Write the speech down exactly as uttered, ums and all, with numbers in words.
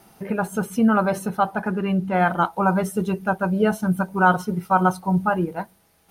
che l'assassino l'avesse fatta cadere in terra o l'avesse gettata via senza curarsi di farla scomparire?